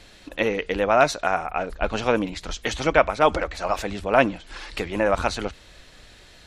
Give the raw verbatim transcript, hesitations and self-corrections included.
eh, elevadas a, a, al Consejo de Ministros. Esto es lo que ha pasado, pero que salga Félix Bolaños, que viene de bajarse los